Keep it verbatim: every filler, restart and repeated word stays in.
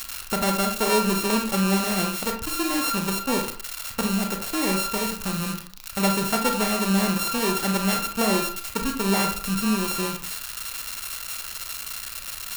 But as I saw his limp and worn eyes had a pretty notion of his thought, but he had the clearest gaze upon him, and as he hovered round and round the stage under Knight's blow, the people laughed continuously.